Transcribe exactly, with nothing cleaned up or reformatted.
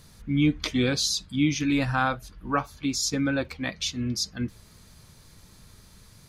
nucleus usually have roughly similar connections and